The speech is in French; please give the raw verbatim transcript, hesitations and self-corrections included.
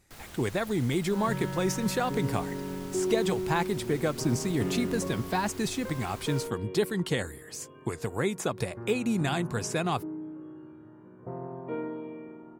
With every major marketplace and shopping cart. Schedule package pickups and see your cheapest and fastest shipping options from different carriers. With the rates up to eighty-nine percent off.